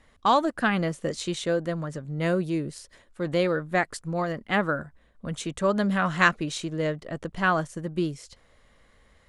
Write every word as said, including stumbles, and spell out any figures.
All the kindness that she showed them was of no use, for they were vexed more than ever when she told them how happy she lived at the palace of the Beast.